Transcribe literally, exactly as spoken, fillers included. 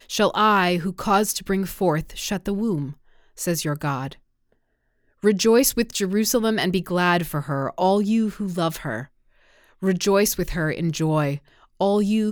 Shall I, who caused to bring forth, shut the womb? Says your God. Rejoice with Jerusalem and be glad for her, all you who love her. Rejoice with her in joy, all you